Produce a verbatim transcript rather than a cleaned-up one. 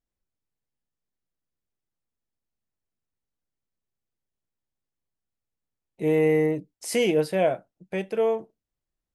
Eh, sí, o sea, Petro.